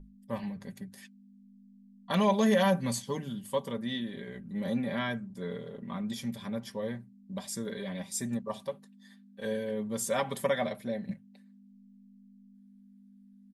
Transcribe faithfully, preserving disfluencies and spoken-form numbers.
فاهمك اكيد. انا والله قاعد مسحول الفتره دي، بما اني قاعد آه، ما عنديش امتحانات شويه، بحسد يعني احسدني براحتك. آه، بس قاعد بتفرج على افلام يعني.